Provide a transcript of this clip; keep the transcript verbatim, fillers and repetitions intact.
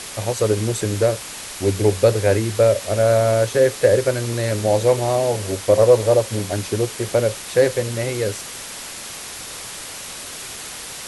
حصل الموسم ده ودروبات غريبة. أنا شايف تقريبا إن معظمها وقرارات غلط من أنشيلوتي، فأنا شايف إن هي